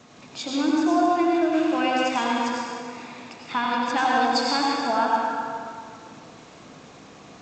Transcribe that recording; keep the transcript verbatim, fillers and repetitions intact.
Chipmunks will look into the forest habitat which have flock